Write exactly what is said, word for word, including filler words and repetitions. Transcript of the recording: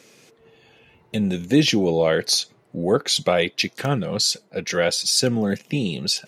In the visual arts, works by Chicanos address similar themes